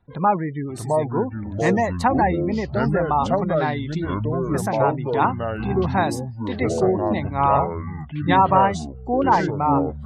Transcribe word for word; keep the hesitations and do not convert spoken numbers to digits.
ဓမ္မရေဒီယိုအစီအစဉ်ကိုနံနက်၆နာရီမိနစ်၃၀မှ၇နာရီအထိ၂၅မီတာ kilohertz တစ်တစ်ကိုနှစ်ငါညပိုင်း၉နာရီမှ